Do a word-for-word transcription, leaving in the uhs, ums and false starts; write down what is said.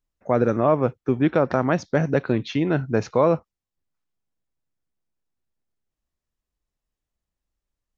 quadra nova, tu viu que ela tá mais perto da cantina da escola?